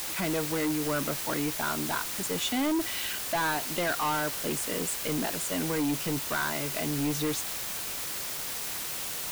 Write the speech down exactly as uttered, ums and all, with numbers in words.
kind of where you were before you found that position, that there are places in medicine where you can thrive and use your